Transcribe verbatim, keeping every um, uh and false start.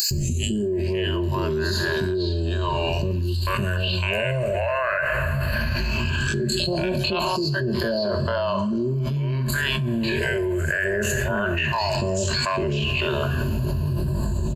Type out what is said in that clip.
Hear what it is you'll understand why. The topic is about moving to a virtual toaster.